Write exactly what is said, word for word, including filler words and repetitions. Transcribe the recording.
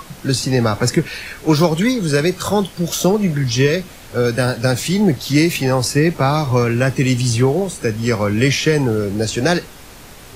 le cinéma? Parce que aujourd'hui, vous avez trente pour cent du budget euh, d'un, d'un film qui est financé par euh, la télévision, c'est-à-dire les chaînes nationales